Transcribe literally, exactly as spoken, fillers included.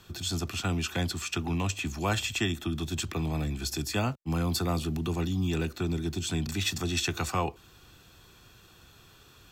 Wytyczne zapraszają mieszkańców, w szczególności właścicieli, których dotyczy planowana inwestycja, mająca nazwę budowa linii elektroenergetycznej dwieście dwadzieścia kilowołtów.